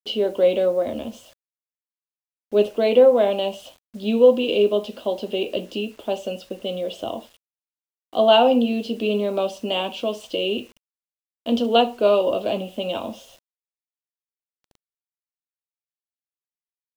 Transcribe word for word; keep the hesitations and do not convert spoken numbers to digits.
to your greater awareness. With greater awareness, you will be able to cultivate a deep presence within yourself, allowing you to be in your most natural state and to let go of anything else.